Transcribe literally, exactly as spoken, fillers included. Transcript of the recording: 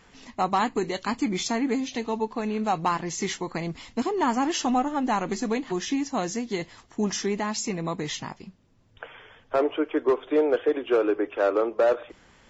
و باید با دقت بیشتری بهش نگاه بکنیم و بررسیش بکنیم. میخوایم نظر شما رو هم در رابطه با این حوزه تازه پولشویی در سینما بشنویم. همونطور که گفتین خیلی جالبه که الان برخی